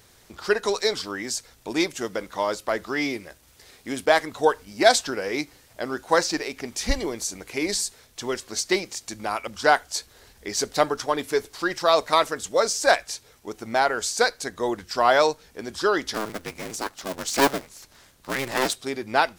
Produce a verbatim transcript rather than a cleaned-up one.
Critical injuries believed to have been caused by Green. He was back in court yesterday and requested a continuance in the case, to which the state did not object. A September twenty-fifth pretrial conference was set, with the matter set to go to trial in the jury term that begins October seventh. Green has pleaded not